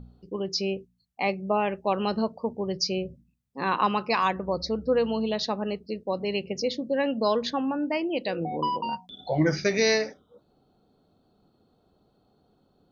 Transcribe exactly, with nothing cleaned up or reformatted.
করেছে, একবার কর্মাধ্যক্ষ করেছে, আমাকে আট বছর ধরে মহিলা সভানেত্রীর পদে রেখেছে, সুতরাং দল সম্মান দেয়নি এটা আমি বলবো না। কংগ্রেস থেকে